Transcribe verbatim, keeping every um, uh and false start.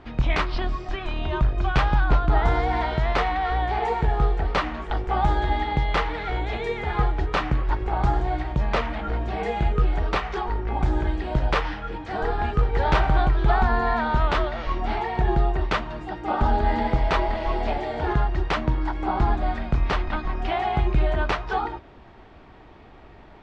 Can't you see I'm falling? I'm falling. I'm falling. And I can't get up, don't wanna get up because, because of love. Head over heels, I'm falling. I'm falling. I can't get up, don't